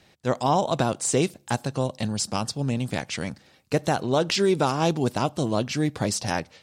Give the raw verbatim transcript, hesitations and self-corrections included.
They're all about safe, ethical, and responsible manufacturing. Get that luxury vibe without the luxury price tag.